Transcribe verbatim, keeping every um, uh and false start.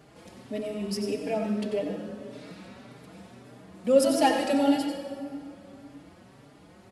when you're using Ipramil together. Dose of salbutamol is